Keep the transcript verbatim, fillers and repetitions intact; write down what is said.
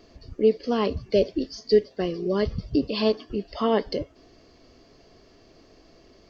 replied that it stood by what it had reported.